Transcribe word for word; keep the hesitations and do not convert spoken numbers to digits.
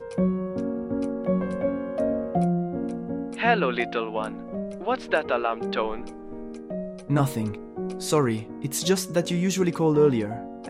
Hello, little one. What's that alarm tone? Nothing. Sorry, it's just that you usually call earlier.